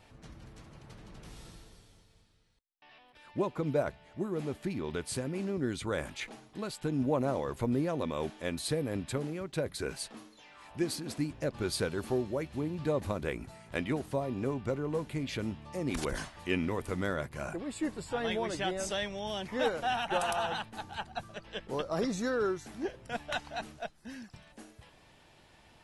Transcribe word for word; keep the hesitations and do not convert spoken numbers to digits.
Welcome back. We're in the field at Sammy Nooner's ranch, less than one hour from the Alamo and San Antonio, Texas. This is the epicenter for white-winged dove hunting, and you'll find no better location anywhere in North America. Can we shoot the same I think one we again? We shot the same one. Good God. Well, he's yours.